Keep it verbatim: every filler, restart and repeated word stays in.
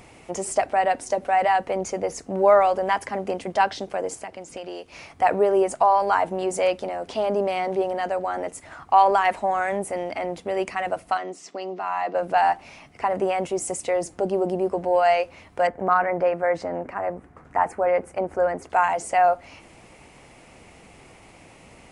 And to step right up, step right up into this world, and that's kind of the introduction for this second C D that really is all live music, you know, Candyman being another one that's all live horns and, and really kind of a fun swing vibe of uh, kind of the Andrews Sisters, Boogie Woogie Bugle Boy, but modern day version, kind of that's what it's influenced by. So